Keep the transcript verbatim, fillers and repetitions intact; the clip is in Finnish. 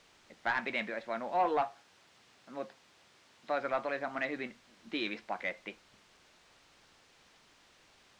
Et vähän pidempi olisi voinut olla, mutta toisella tuli semmonen hyvin tiivis paketti.